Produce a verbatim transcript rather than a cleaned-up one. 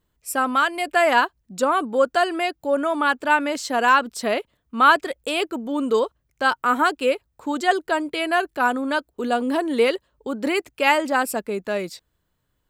सामान्यतया जँ बोतलमे कोनो मात्रामे शराब छै, मात्र एक बून्दो, तँ अहाँके खूजल कंटेनर कानूनक उल्लङ्घन लेल उद्धृत कयल जा सकैत अछि।